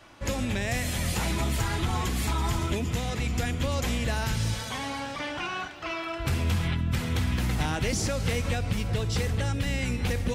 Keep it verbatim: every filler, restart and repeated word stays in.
Con me, un po' di qua e un po' di là. Adesso che hai capito certamente puoi